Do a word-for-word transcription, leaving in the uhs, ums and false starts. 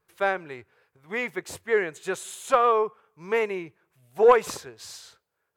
family, we've experienced just so many voices